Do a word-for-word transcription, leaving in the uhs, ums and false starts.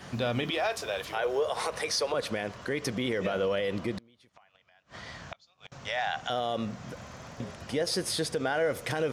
And uh, maybe add to that if you want. I will. Oh, thanks so much, man. Great to be here, yeah. by the way, and good to meet you finally, man. Absolutely. Yeah. Um, I guess it's just a matter of kind of